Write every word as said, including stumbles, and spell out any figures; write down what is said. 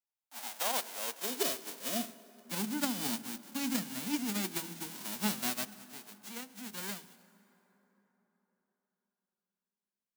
到底要推荐谁？有知道我会推荐哪几位英雄好汉来完成这个艰巨的任务？